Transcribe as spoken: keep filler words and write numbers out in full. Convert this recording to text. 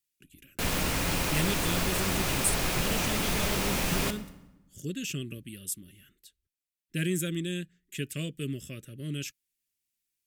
گیرند. یعنی قبل از آنکه کسب‌کارشان را برآورده کنند، خودشان را بیازمایند. در این زمینه کتاب به مخاطبانش